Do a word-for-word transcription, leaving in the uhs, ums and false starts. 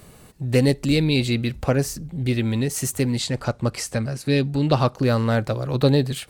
denetleyemeyeceği bir para birimini sistemin içine katmak istemez ve bunda haklı yanlar da var. O da nedir?